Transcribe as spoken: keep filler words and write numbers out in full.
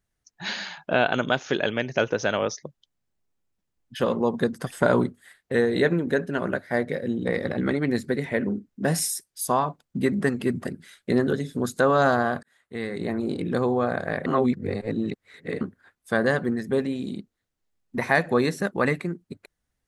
آه، انا مقفل الماني ثالثه ثانوي اصلا. ما شاء الله بجد تحفة قوي. آه، يا ابني بجد انا اقول لك حاجة، ال- الالماني بالنسبة لي حلو بس صعب جدا جدا. يعني انا دلوقتي في مستوى آه، يعني اللي هو آه، قوي آه، ال- آه، فده بالنسبة لي دي حاجة كويسة، ولكن